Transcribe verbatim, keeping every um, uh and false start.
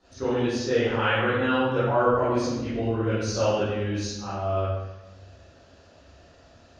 going to stay high right now. There are probably some people who are going to sell the news uh,